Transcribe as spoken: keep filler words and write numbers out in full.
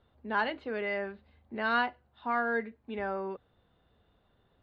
not intuitive, not hard, you know,